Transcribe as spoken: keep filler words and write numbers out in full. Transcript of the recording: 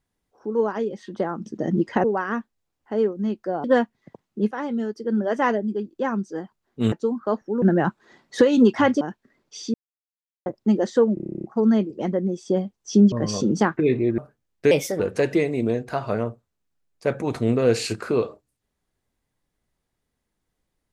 葫芦娃也是这样子的，你看娃还有那个这个，你发现没有，这个哪吒的那个样子，嗯，综合葫芦了没有？所以你看这个西那个孙悟空那里面的那些经济的形象，哦、对对对对，是的，在电影里面他好像在不同的时刻。